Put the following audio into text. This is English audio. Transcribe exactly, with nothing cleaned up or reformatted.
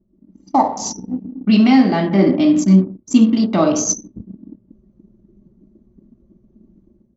Fox, Rimmel London and Sim- Simply Toys.